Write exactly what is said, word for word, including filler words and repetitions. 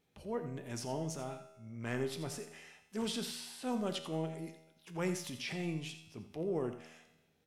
important as long as I managed my city. There was just so much going, ways to change the board.